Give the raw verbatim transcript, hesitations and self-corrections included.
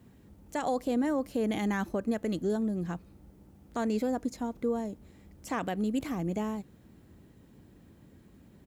จะโอเคไม่โอเคในอนาคตเนี่ยเป็นอีกเรื่องนึงครับตอนนี้ช่วยรับผิดชอบด้วยฉากแบบนี้พี่ถ่ายไม่ได้